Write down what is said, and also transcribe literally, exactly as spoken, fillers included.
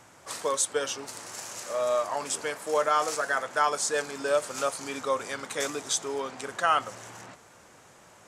Puff special. Uh, I only spent four dollars. I got a dollar seventy left, enough for me to go to M and K liquor store and get a condom.